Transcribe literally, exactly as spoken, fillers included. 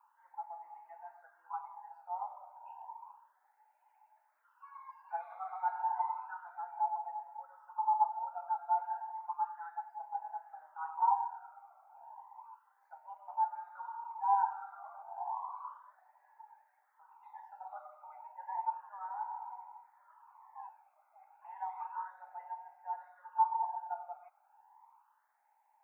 Yung mga pabibigyan ng sa diwa ni Kristo. Kayo naman mga nangangabilang naganda magandang sa mga magulang na kaya ng mga inanak sa pananampalataya. Sagot mga nilong nila. Pag hindi ka sa lagot, hindi ko ibigyan na anak nyo ha. Ngayon ang mga sa bayang ng galing, kailangan na magtagpapin.